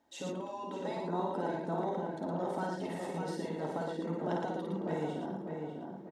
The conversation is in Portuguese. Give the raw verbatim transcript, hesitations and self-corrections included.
Show do, do Mengão, cara. Então, estamos na fase difícil, na fase de grupo, mas tá tudo bem já.